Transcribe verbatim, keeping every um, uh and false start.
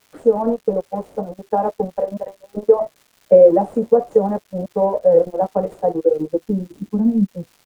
azioni che lo possono aiutare a comprendere meglio eh, la situazione appunto eh, nella quale sta vivendo. Quindi sicuramente